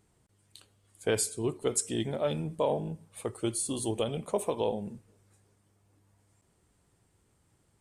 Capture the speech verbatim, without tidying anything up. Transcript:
Fährst du rückwärts gegen einen Baum, verkürzt du so deinen Kofferraum.